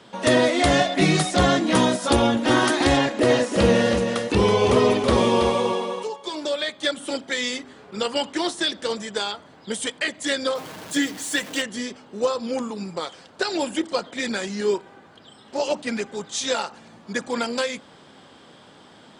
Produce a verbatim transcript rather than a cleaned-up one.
Son pays, nous n'avons qu'un seul candidat, M. Etienne Tshisekedi Wamulumba. Tant qu'on a vu papier na yo, pour aucun de kotia, de konangai